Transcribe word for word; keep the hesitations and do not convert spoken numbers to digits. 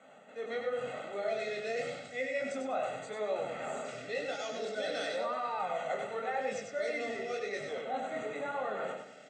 Hey, remember, we're early today? eight A M to what? Till midnight, almost midnight. Wow. I recorded that is crazy. Waiting on what to get there. That's sixteen hours.